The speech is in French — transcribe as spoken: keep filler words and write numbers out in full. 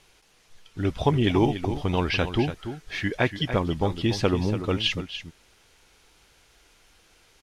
Le premier lot, comprenant le château, fut acquis par le banquier Salomon Goldschmidt.